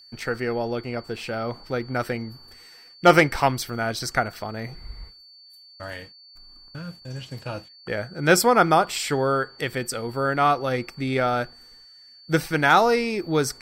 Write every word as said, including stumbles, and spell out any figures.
trivia while looking up the show. Like nothing, nothing comes from that. It's just kind of funny. Right. That's an interesting touch. Yeah, and this one I'm not sure if it's over or not. Like the uh, the finale was